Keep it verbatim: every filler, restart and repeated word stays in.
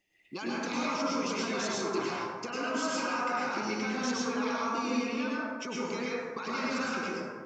لأن التحرش شوف ايش قاعد يسوي ترى، ترى نفس الحركات اللي كان يسويها العربية هنا، شوفوا كيف بعدين يسوي كذا.